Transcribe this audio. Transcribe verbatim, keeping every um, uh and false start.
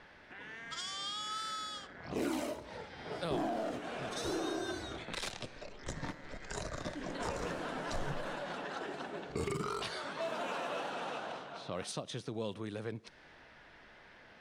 Oh. Sorry, such is the world we live in.